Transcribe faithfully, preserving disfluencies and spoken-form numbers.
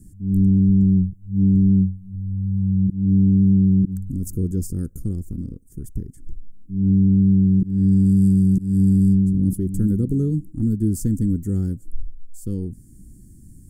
Let's go adjust our cutoff on the first page. So once we've turned it up a little, I'm going to do the same thing with drive. So